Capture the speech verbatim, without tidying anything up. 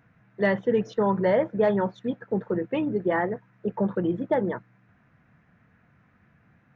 La sélection anglaise gagne ensuite contre le Pays de Galles et contre les Italiens.